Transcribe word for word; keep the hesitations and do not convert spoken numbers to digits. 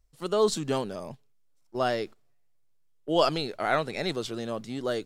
for those who don't know, like, well, I mean, I don't think any of us really know. Do you like